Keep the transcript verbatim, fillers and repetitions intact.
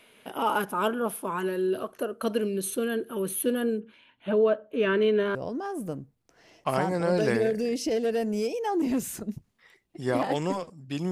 آه، أتعرّف على ال أكتر قدر من السُنَن أو السُنَن هو يعني أنا Olmazdın. Sen Aynen orada öyle. gördüğün şeylere niye inanıyorsun? Ya Yani. onu bilmiyorum.